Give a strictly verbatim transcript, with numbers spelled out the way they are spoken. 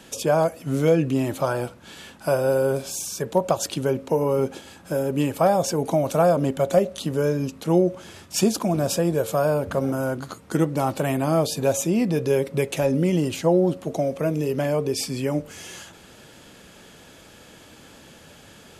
Ils veulent bien faire. Euh, c'est pas parce qu'ils veulent pas euh, bien faire, c'est au contraire, mais peut-être qu'ils veulent trop. C'est ce qu'on essaye de faire comme euh, groupe d'entraîneurs, c'est d'essayer de, de, de calmer les choses pour qu'on prenne les meilleures décisions.